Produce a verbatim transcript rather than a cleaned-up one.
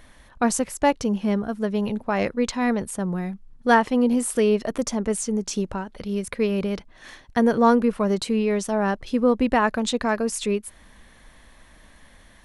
or suspecting him of living in quiet retirement somewhere, laughing in his sleeve at the tempest in the teapot that he has created, and that long before the two years are up he will be back on Chicago streets